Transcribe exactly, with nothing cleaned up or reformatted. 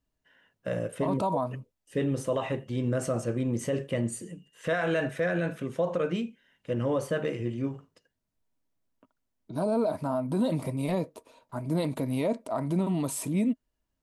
آه، اه فيلم طبعا. فيلم صلاح الدين مثلا على سبيل المثال كان س- فعلا فعلا في الفترة دي كان هو سابق هوليود. لا لا لا، احنا عندنا امكانيات، عندنا امكانيات، عندنا ممثلين